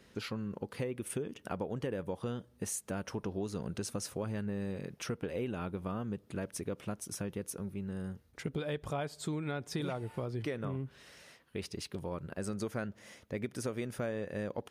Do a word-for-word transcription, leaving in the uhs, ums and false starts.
ist schon okay gefüllt, aber unter der Woche ist da tote Hose und das, was vorher eine Triple A Lage war mit Leipziger Platz, ist halt jetzt irgendwie eine Triple A Preis zu einer C Lage quasi. Genau. Mhm. Richtig geworden. Also insofern, da gibt es auf jeden Fall äh,